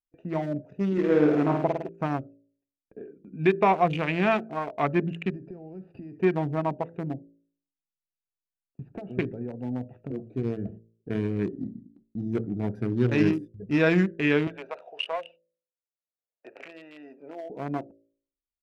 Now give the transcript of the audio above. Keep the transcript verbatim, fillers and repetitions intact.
qui ont pris euh, un appartement. Enfin, euh, l'État algérien a, a débusqué des terroristes qui étaient dans un appartement. Ils se cachaient d'ailleurs dans l'appartement. Donc, euh, euh, ils- donc ça veut dire. Et que- il y a eu, et il y a eu des accrochages. Et puis, nous, on a,